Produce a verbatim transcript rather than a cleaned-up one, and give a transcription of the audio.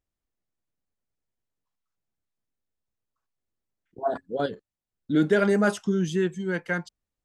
Ouais, ouais. Le dernier match que j'ai vu avec un